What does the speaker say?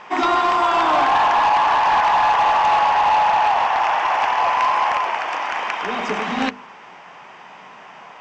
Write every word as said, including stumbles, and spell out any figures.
What a